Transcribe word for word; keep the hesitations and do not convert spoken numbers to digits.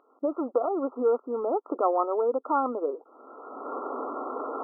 Missus Berry was here a few minutes ago on her way to Carmody.